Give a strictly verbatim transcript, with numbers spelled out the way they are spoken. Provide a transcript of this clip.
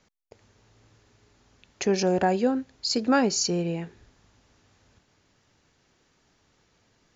чужой район седьмая серия